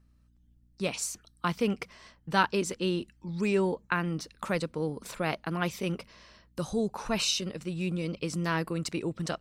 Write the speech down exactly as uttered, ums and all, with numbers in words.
Yes, I think that is a real and credible threat. And I think the whole question of the union is now going to be opened up